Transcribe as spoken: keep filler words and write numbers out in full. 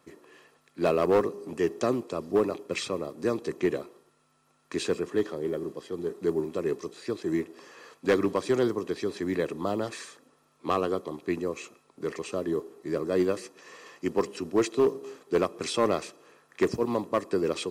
la labor de tantas buenas personas de Antequera que se reflejan en la agrupación de, de voluntarios de protección civil, de agrupaciones de protección civil hermanas, Málaga, Campiños, del Rosario y de Algaidas, y por supuesto de las personas que forman parte de la